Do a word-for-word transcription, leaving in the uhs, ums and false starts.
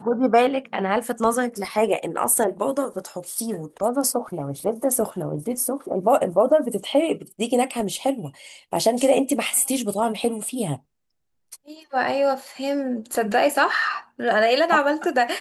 خدي بالك، انا هلفت نظرك لحاجه، ان اصلا البودر بتحطيه والطاسه سخنه والزبده سخنه والزيت سخن، الب- البودر بتتحرق، بتديكي نكهه مش حلوه. فعشان كده انت ما حسيتيش بطعم حلو فيها. ايوه ايوه فهمت، تصدقي صح، انا ايه اللي انا عملته ده؟